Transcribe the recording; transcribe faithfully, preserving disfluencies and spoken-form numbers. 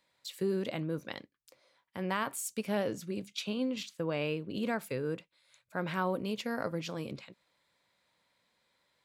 food and movement. And that's because we've changed the way we eat our food from how nature originally intended.